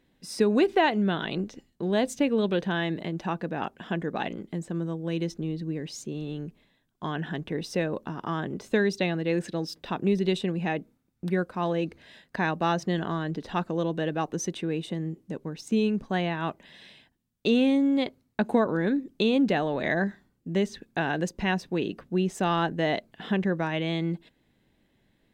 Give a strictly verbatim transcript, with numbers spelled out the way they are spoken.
So with that in mind, let's take a little bit of time and talk about Hunter Biden and some of the latest news we are seeing on Hunter. So uh, on Thursday on the Daily Signal's Top News Edition, we had your colleague Kyle Bosnin on to talk a little bit about the situation that we're seeing play out in a courtroom in Delaware. This uh, this past week, we saw that Hunter Biden